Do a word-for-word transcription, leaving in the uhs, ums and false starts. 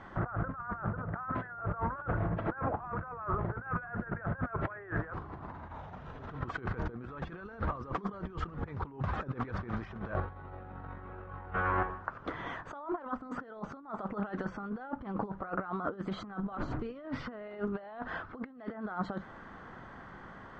Basın anasını tanımayan adamlar ne bu halka lazımdır, ne bu edebiyata, ne poeziya. Bu söhbət və müzakirələr Azadlıq Radiosunun Pen Klub ədəbiyyat verilişində. Salam, hər vaxtınız xeyir olsun. Azadlıq Radiosunda Pen Klub proqramı öz işinə başlayır və bugün nədən danışacağıq?